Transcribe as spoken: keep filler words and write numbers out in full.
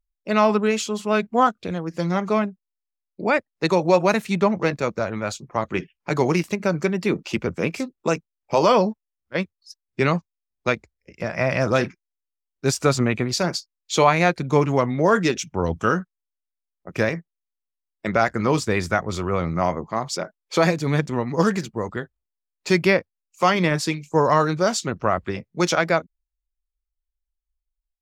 and all the ratios like worked and everything. And I'm going, what? They go, well, what if you don't rent out that investment property? I go, what do you think I'm going to do? Keep it vacant? Like, hello, right? You know, like, and, and like, this doesn't make any sense. So I had to go to a mortgage broker. Okay. And back in those days, that was a really novel concept. So I had to went to a mortgage broker to get financing for our investment property, which I got